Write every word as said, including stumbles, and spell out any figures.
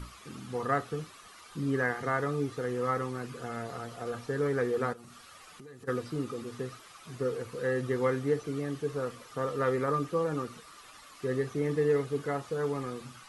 borracho, y la agarraron y se la llevaron a, a, a la selva y la violaron entre los cinco. Entonces eh, llegó al día siguiente, o sea, la violaron toda la noche, y al día siguiente llegó a su casa, bueno,